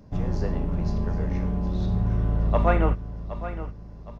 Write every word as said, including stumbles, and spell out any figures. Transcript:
and increased provisions. A final, a final, a